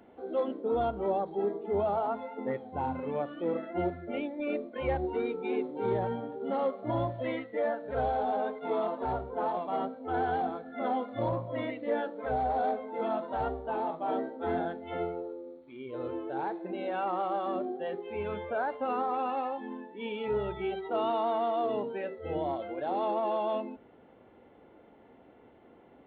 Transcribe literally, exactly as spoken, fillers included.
Nung tua-nua bucua, betarua turput ningi pria tigitia, nau supi dia dras, jua tatabas mak, nau supi dia dras, jua tatabas mak. Filsat niau, se filsat au, ilgi sau, pe svoboda.